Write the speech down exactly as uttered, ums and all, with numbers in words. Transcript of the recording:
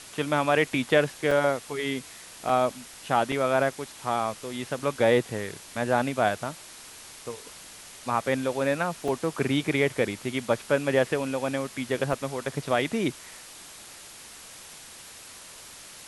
Actual में हमारे teachers का कोई आ, शादी वगैरह कुछ था, तो ये सब लोग गए थे, मैं जा नहीं पाया था। तो वहाँ पे इन लोगों ने ना फोटो रिक्रिएट करी थी कि बचपन में जैसे उन लोगों ने वो टीचर के साथ में फोटो खिंचवाई थी।